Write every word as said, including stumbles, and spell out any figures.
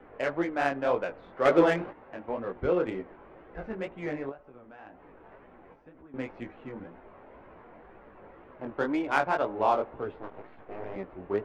every man know that struggling and vulnerability doesn't make you any less of a man. It simply makes you human. And for me, I've had a lot of personal experience with